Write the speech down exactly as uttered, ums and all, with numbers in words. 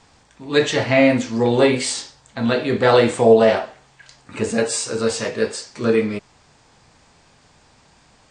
let your hands release and let your belly fall out, because that's, as I said, that's letting the